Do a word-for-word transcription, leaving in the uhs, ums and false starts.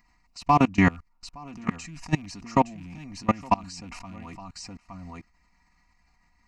Spotted deer. Spotted deer. There are two things that trouble me, Granny Fox said finally. Fox said finally.